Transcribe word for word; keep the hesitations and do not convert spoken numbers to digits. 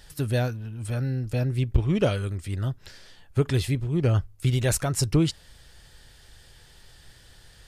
werden, werden wie Brüder irgendwie, ne? Wirklich wie Brüder. Wie die das Ganze durch...